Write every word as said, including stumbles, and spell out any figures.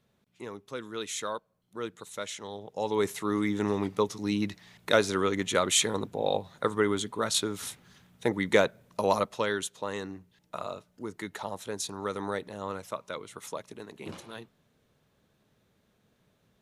you know, we played really sharp, really professional all the way through, even when we built a lead. Guys did a really good job of sharing the ball. Everybody was aggressive. I think we've got a lot of players playing uh, with good confidence and rhythm right now, and I thought that was reflected in the game tonight.